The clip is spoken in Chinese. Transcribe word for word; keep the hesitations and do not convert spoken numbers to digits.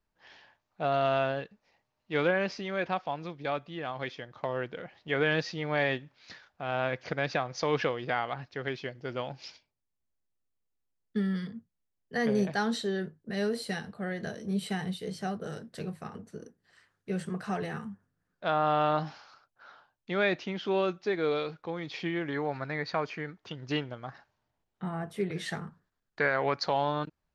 呃，有的人是因为他房租比较低，然后会选 corridor，有的人是因为呃可能想 social 一下吧，就会选这种。嗯，那你对。当时没有选 corridor，你选学校的这个房子有什么考量？呃，因为听说这个公寓区离我们那个校区挺近的嘛。啊，距离上。对，我从